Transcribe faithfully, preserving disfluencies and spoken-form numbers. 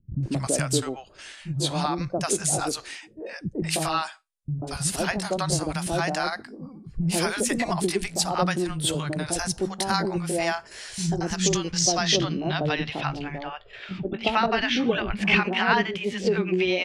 Kommerzialzögerung zu haben. Das ist also, ich war, war das Freitag, Donnerstag oder Freitag, ich fahre jetzt immer auf dem Weg zur Arbeit hin und zurück. Ne? Das heißt pro Tag ungefähr anderthalb Stunden bis zwei Stunden, ne? Weil ja die Fahrt so lange dauert. Und ich war bei der Schule und es kam gerade dieses irgendwie,